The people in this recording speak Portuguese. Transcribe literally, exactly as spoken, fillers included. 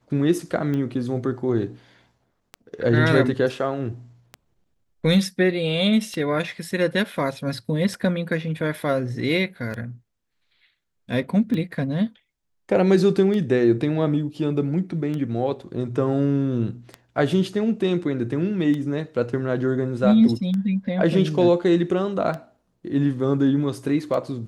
com esse caminho que eles vão percorrer. A gente vai Cara, ter que achar um. com experiência, eu acho que seria até fácil, mas com esse caminho que a gente vai fazer, cara, aí complica, né? Cara, mas eu tenho uma ideia. Eu tenho um amigo que anda muito bem de moto, então a gente tem um tempo ainda, tem um mês, né, pra terminar de organizar Sim, tudo. sim, tem A tempo gente ainda. coloca ele pra andar. Ele anda aí umas três, quatro